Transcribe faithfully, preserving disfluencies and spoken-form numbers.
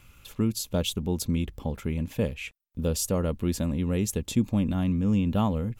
fruits, vegetables, meat, poultry, and fish. The startup recently raised a two point nine million dollars